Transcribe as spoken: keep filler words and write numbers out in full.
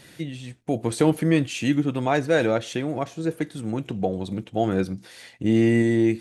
E, pô, por ser um filme antigo e tudo mais, velho, eu achei um, acho os efeitos muito bons, muito bom mesmo. E